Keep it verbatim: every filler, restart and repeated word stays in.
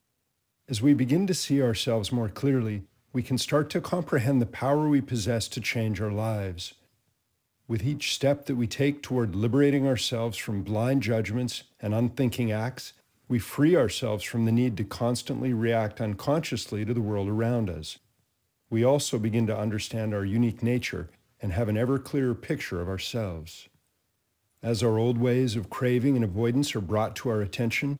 As we begin to see ourselves more clearly, we can start to comprehend the power we possess to change our lives. With each step that we take toward liberating ourselves from blind judgments and unthinking acts, we free ourselves from the need to constantly react unconsciously to the world around us. We also begin to understand our unique nature and have an ever clearer picture of ourselves. As our old ways of craving and avoidance are brought to our attention,